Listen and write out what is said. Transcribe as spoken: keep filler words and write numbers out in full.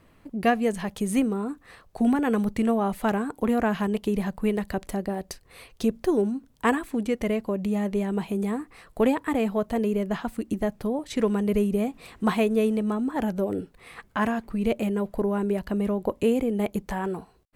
Gavious Hakizima kumana na mutino wa bara uria urahanikire hakuhi na Kaptagat. Kiptum arabunjite rekodi ya thi ya mahenya kuria arehotanire thahabu ithatu cirumaniriire mahenya-ini ma marathon. Arakuire ena ukuru wa miaka mirongo iri na itano.